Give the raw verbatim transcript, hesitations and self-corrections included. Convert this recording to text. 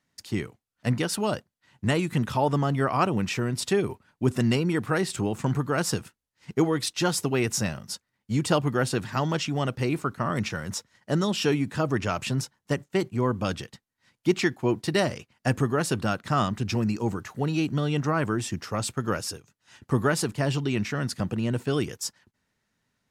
Q. And guess what? Now you can call them on your auto insurance too with the Name Your Price tool from Progressive. It works just the way it sounds. You tell Progressive how much you want to pay for car insurance, and they'll show you coverage options that fit your budget. Get your quote today at Progressive dot com to join the over twenty-eight million drivers who trust Progressive. Progressive Casualty Insurance Company and Affiliates.